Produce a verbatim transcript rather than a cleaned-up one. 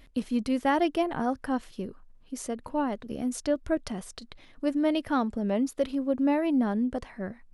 "If you do that again, I'll cuff you," he said quietly, and still protested, with many compliments, that he would marry none but her.